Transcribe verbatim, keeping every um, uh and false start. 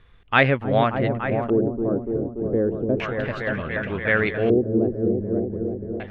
I have wanted I have, I have to bear special testimony to a very old lesson